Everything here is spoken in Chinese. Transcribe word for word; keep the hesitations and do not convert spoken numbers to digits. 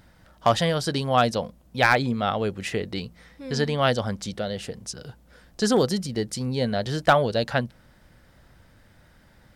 好像又是另外一种压抑吗？我也不确定，这是另外一种很极端的选择。这是我自己的经验啊，就是当我在看